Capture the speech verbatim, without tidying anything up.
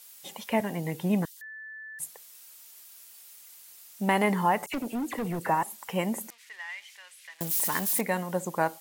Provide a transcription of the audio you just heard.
Leichtigkeit und Energie machst. Meinen heutigen Interviewgast kennst du vielleicht aus deinen zwanzigern oder sogar